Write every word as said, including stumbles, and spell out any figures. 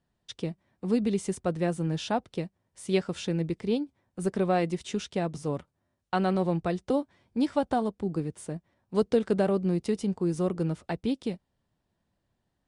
выбились из подвязанной шапки, съехавшей на бекрень, закрывая девчушке обзор. А на новом пальто не хватало пуговицы, вот только дородную тетеньку из органов опеки